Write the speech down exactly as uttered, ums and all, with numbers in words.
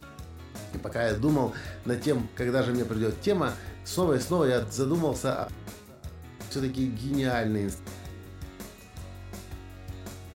И пока я думал над тем, когда же мне придет тема, снова и снова я задумался, все-таки гениальный инструмент.